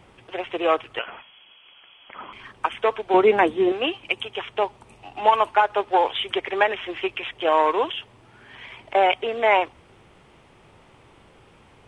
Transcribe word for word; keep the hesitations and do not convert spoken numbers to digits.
δραστηριότητα. Αυτό που μπορεί να γίνει, εκεί και αυτό μόνο κάτω από συγκεκριμένες συνθήκες και όρους, ε, είναι